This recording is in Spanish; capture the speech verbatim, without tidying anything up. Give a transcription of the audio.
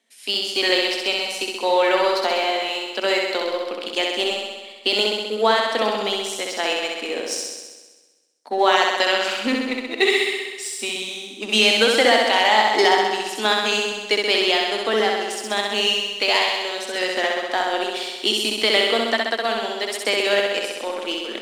difícil, ellos tienen psicólogos allá adentro de todo, porque ya tienen, tienen cuatro meses ahí metidos. Cuatro. Sí, viéndose la cara la misma gente, peleando con la misma gente. Ay, no, eso debe ser agotador. Y, y sin tener contacto con el mundo exterior es horrible.